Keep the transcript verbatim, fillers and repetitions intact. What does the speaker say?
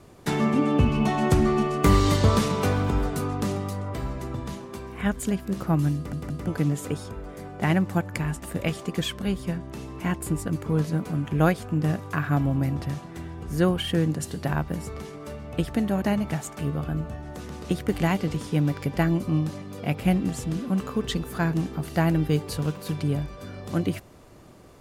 Herzlich willkommen zu Gewiss Ich, deinem Podcast für echte Gespräche, Herzensimpulse und leuchtende Aha-Momente. So schön, dass du da bist. Ich bin dort deine Gastgeberin. Ich begleite dich hier mit Gedanken, Erkenntnissen und Coaching-Fragen auf deinem Weg zurück zu dir. Und ich